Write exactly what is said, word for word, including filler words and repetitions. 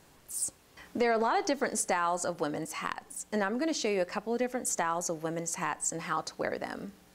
There are a lot of different styles of women's hats, and I'm going to show you a couple of different styles of women's hats and how to wear them.